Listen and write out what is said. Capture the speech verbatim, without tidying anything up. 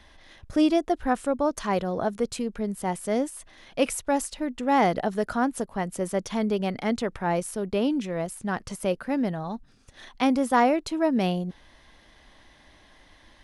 pleaded the preferable title of the two princesses, expressed her dread of the consequences attending an enterprise so dangerous, not to say criminal, and desired to remain